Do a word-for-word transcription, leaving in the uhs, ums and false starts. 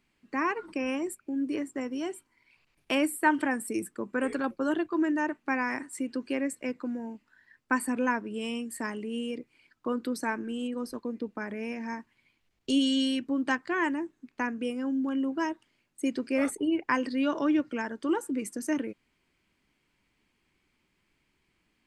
dar, que es un diez de diez, es San Francisco, pero te lo puedo recomendar para si tú quieres eh, como pasarla bien, salir con tus amigos o con tu pareja. Y Punta Cana también es un buen lugar si tú quieres ir al río Hoyo Claro. ¿Tú lo has visto ese río?